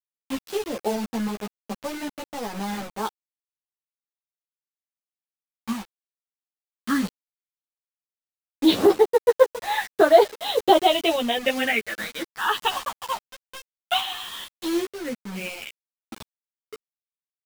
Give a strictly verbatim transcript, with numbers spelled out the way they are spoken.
生きる王様がそこのことはなんだ。はい。それ、ダジャレでもなんでもないじゃないですか。えーとですね。